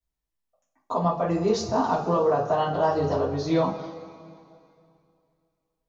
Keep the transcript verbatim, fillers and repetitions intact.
Com a periodista ha col·laborat tant en ràdio i televisió